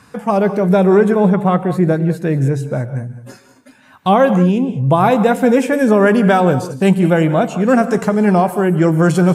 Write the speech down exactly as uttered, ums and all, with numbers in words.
product of that original hypocrisy that used to exist back then. Our deen, by definition, is already balanced. Thank you very much. You don't have to come in and offer your version of